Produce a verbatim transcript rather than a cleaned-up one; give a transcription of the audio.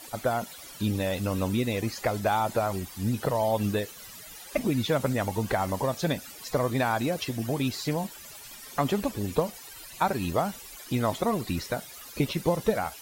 in, non, non viene riscaldata, un microonde, e quindi ce la prendiamo con calma, colazione straordinaria, cibo buonissimo. A un certo punto arriva il nostro autista che ci porterà